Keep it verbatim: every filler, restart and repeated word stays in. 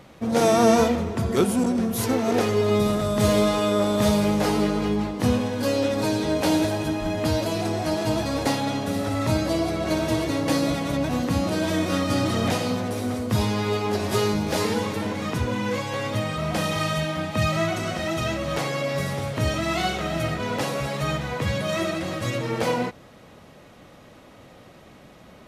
Gözüm sana